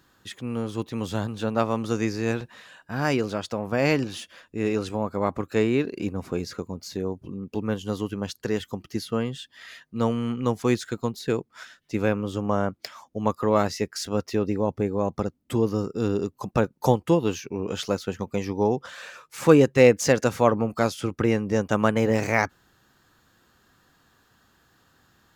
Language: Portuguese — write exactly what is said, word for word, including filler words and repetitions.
Diz que nos últimos anos andávamos a dizer: "Ah, eles já estão velhos, e eles vão acabar por cair", e não foi isso que aconteceu, pelo pelo menos nas últimas três competições, não não foi isso que aconteceu. Tivemos uma uma Croácia que se bateu de igual para igual para toda, eh, com para com todas o as seleções com quem jogou. Foi até, de certa forma, um bocado surpreendente a maneira rápida